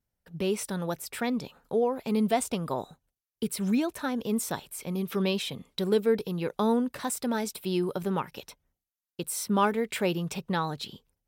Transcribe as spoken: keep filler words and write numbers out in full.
based on what's trending or an investing goal. It's real-time insights and information delivered in your own customized view of the market. It's smarter trading technology,